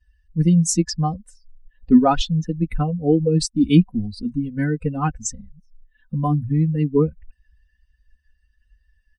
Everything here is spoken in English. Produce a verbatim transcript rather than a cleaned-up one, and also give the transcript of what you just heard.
Within six months, the Russians had become almost the equals of the American artisans, among whom they worked.